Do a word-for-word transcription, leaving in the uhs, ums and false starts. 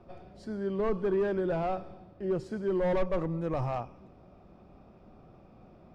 sidii loo daryeeli lahaa iyo sidii loola dhaqmi lahaa